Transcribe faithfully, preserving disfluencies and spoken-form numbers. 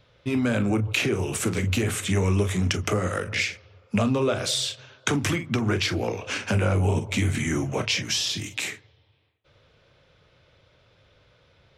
Many men would kill for the gift you're looking to purge. Nonetheless, complete the ritual, and I will give you what you seek.